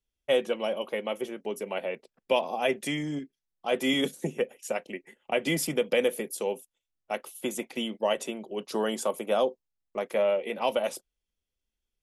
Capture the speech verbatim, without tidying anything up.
head, I'm like, okay, my vision board's in my head. But I do, I do, yeah, exactly. I do see the benefits of like physically writing or drawing something out. Like uh, in other